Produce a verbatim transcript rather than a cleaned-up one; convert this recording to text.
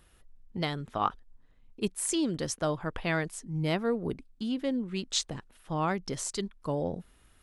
Nan thought. It seemed as though her parents never would even reach that far distant goal.